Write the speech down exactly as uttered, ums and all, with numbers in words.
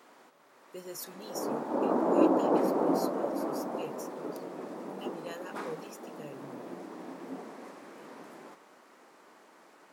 Desde su inicio, el poeta expresó en sus textos una mirada holística del mundo.